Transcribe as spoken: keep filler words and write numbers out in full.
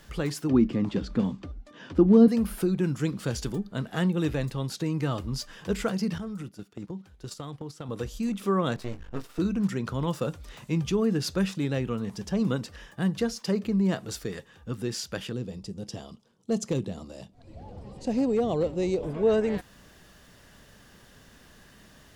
place the weekend just gone. The Worthing Food and Drink Festival, an annual event on Stein Gardens, attracted hundreds of people to sample some of the huge variety of food and drink on offer, enjoy the specially laid on entertainment, and just take in the atmosphere of this special event in the town. Let's go down there. So here we are at the Worthing